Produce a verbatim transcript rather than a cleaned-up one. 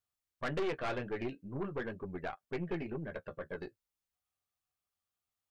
பண்டைய காலங்களில் நூல் வழங்கும் விழா பெண்களிலும் நடத்தப்பட்டது.